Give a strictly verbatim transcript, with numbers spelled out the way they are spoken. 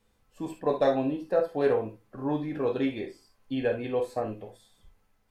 Sus protagonistas fueron Rudy Rodríguez y Danilo Santos.